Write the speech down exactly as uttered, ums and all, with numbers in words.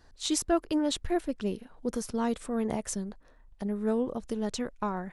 She spoke English perfectly, with a slight foreign accent and a roll of the letter R.